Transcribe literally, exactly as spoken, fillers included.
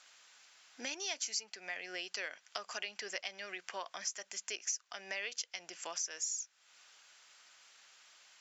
Many are choosing to marry later, according to the annual report on statistics on marriage and divorces.